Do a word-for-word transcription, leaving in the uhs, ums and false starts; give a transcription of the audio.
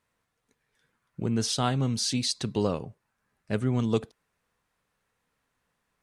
When the simum ceased to blow, everyone looked